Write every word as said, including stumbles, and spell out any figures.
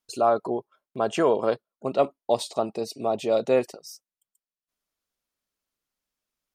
des Lago Maggiore und am Ostrand des Maggia-Deltas.